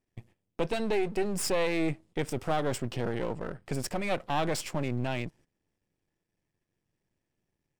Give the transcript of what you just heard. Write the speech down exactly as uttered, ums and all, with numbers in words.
But then they didn't say if the progress would carry over, because it's coming out August twenty-ninth.